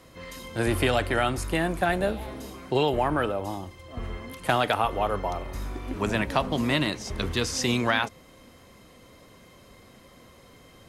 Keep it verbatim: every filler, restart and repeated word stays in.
Does he feel like your own skin, kind of? A little warmer, though, huh? Kind of like a hot water bottle. Within a couple minutes of just seeing Rascal